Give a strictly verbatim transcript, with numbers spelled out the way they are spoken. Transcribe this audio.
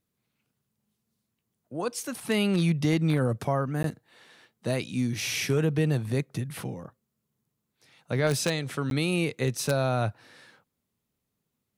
What's the thing you did in your apartment that you should have been evicted for? Like I was saying, for me, it's uh,